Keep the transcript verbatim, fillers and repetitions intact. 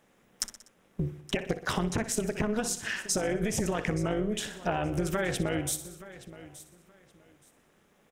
get the context of the canvas. So this is like a mode. Um, there's various modes.